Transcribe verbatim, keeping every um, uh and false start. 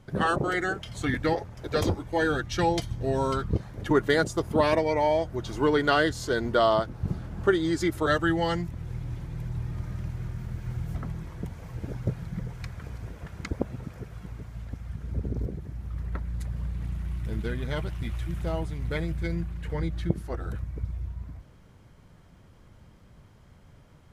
the carburetor, so you don't, it doesn't require a choke or to advance the throttle at all, which is really nice and uh, pretty easy for everyone. And there you have it, the two thousand Bennington twenty-two footer.